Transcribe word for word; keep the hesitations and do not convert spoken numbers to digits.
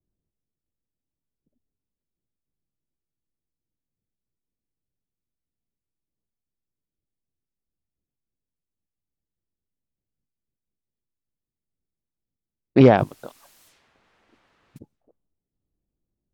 Iya, betul.